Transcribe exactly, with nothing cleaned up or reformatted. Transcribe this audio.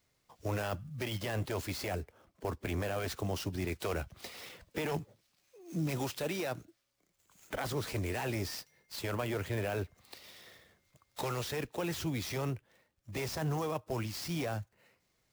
Una brillante oficial, por primera vez como subdirectora. Pero me gustaría, rasgos generales, señor Mayor General, conocer cuál es su visión de esa nueva policía